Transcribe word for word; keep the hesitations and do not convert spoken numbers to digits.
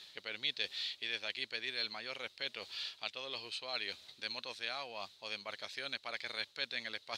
que permite, y desde aquí pedir el mayor respeto a todos los usuarios de motos de agua o de embarcaciones para que respeten el espacio